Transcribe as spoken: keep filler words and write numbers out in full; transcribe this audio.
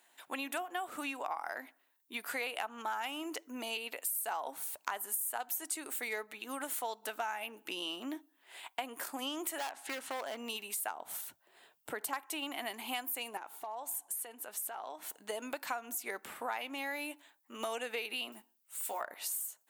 When you don't know who you are, you create a mind-made self as a substitute for your beautiful divine being and cling to that fearful and needy self. Protecting and enhancing that false sense of self then becomes your primary motivating force.